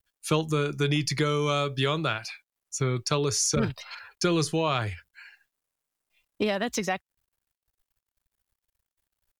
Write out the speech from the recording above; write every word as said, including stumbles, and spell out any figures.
felt the, the need to go uh, beyond that. So tell us, uh, tell us why. Yeah, that's exactly.